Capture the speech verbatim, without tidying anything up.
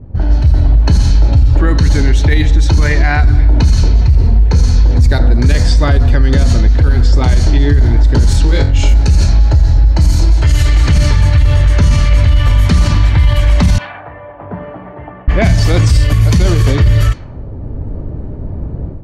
ProPresenter stage display app. It's got the next slide coming up and the current slide here, and then it's going to switch. Yeah, so that's, that's everything.